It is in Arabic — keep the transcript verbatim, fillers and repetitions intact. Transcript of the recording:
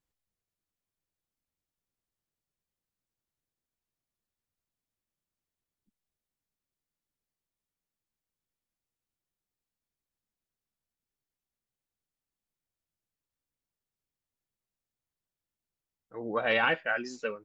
وهيعافي عليه الزمن.